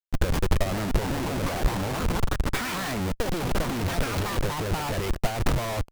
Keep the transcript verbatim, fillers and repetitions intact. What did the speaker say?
nem tudom, hány kerékpárt, ha